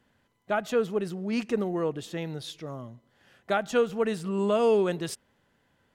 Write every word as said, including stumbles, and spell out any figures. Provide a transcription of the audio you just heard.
God chose what is weak in the world to shame the strong. God chose what is low and to